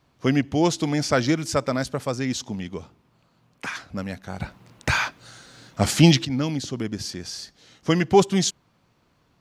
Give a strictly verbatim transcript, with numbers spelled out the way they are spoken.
Foi-me posto o mensageiro de Satanás para fazer isso comigo. Ó. Tá, na minha cara. Tá. A fim de que não me ensoberbecesse. Foi-me posto um